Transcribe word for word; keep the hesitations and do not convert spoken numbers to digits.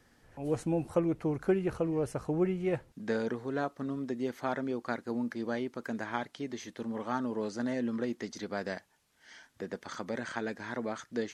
اوس مو خلکو تور کړي دي، خلکو څخه وړي دي. د روح الله په نوم د دې فارم یو کارکوونکی وایي په کندهار کې د شترمرغانو روزنه لومړی تجربه ده. د د په خبره خلک هر وخت د